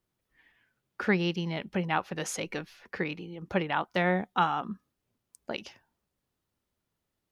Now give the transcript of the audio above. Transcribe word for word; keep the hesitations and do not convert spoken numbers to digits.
creating it, putting out for the sake of creating and putting out there. Um, like